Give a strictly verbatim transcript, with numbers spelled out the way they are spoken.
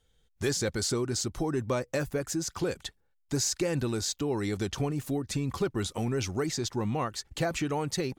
This episode is supported by F X's Clipped, the scandalous story of the twenty fourteen Clippers owner's racist remarks captured on tape